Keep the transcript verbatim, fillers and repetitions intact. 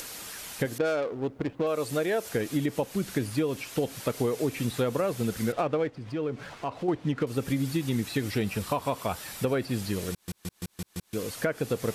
Когда вот пришла разнарядка или попытка сделать что-то такое очень своеобразное, например, а давайте сделаем охотников за привидениями всех женщин, ха-ха-ха, давайте сделаем. Как это прописать?